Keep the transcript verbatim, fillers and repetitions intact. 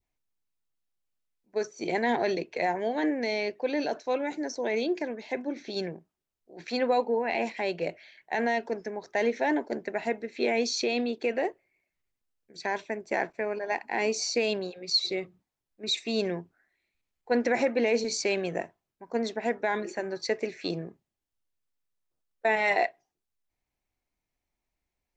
بصي انا هقول لك عموما، آه، كل الاطفال واحنا صغيرين كانوا بيحبوا الفينو، وفينو بقى جواه اي حاجه. انا كنت مختلفه، انا كنت بحب فيه عيش شامي كده. مش عارفه انتي عارفاه ولا لا، عيش شامي مش مش فينو. كنت بحب العيش الشامي ده، ما كنتش بحب اعمل سندوتشات الفينو. ف